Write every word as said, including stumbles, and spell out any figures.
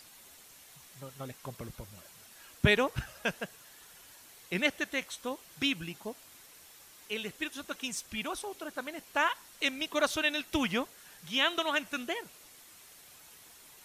no, no les compro los postmodernos. Pero en este texto bíblico, el Espíritu Santo que inspiró a esos autores también está en mi corazón, en el tuyo, guiándonos a entender.